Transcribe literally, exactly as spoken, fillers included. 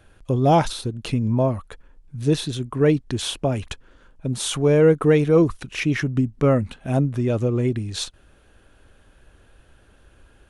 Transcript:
Alas, said King Mark, this is a great despite, and swear a great oath that she should be burnt, and the other ladies.